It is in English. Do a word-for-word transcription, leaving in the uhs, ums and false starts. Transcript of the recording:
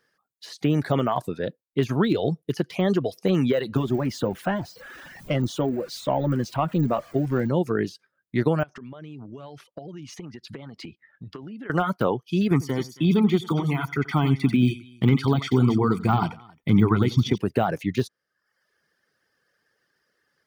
steam coming off of it is real. It's a tangible thing, yet it goes away so fast. And so what Solomon is talking about over and over is you're going after money, wealth, all these things. It's vanity. Believe it or not, though, he even says, even just going after trying to be an intellectual in the Word of God and your relationship with God, if you're just